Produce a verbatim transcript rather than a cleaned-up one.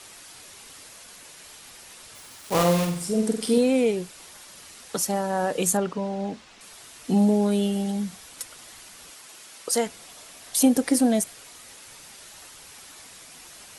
Wow, siento que, o sea, es algo muy, o sea, siento que es una